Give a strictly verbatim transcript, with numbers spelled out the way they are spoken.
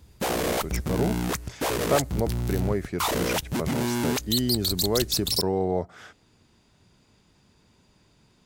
точка ру. Там кнопку «Прямой эфир» слушайте, пожалуйста. И не забывайте про